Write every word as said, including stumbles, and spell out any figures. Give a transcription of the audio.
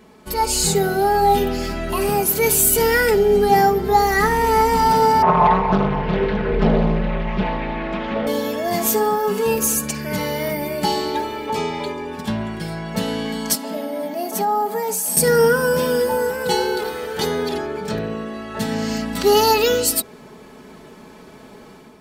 Just sure as the sun will rise. It was all this time. Turn it over soon. Bitter